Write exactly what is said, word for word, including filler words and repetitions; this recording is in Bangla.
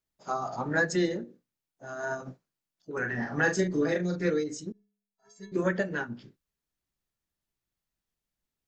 আহ, আমরা যে আহ কি বলে না, আমরা যে গ্রহের মধ্যে রয়েছি সেই গ্রহটার নাম কি?